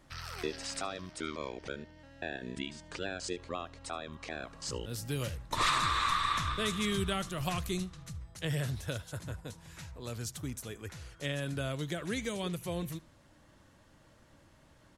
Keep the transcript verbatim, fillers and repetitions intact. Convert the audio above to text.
It's time to open Andy's Classic Rock Time Capsule. Let's do it. Thank you, Doctor Hawking. And uh, I love his tweets lately. And uh, we've got Rigo on the phone from...